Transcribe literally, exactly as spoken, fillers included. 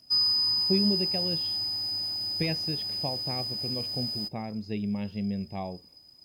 Foi uma daquelas peças que faltava para nós completarmos a imagem mental